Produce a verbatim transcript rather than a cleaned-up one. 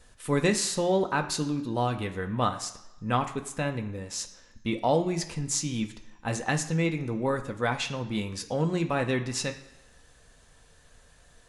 For this sole absolute lawgiver must, notwithstanding this, be always conceived as estimating the worth of rational beings only by their descent.